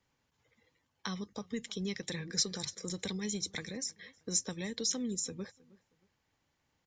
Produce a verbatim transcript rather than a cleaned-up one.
А вот попытки некоторых государств затормозить прогресс заставляют усомниться в их.